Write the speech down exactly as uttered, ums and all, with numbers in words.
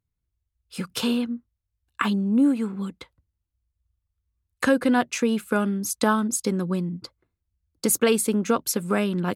You came. I knew you would. Coconut tree fronds danced in the wind, displacing drops of rain like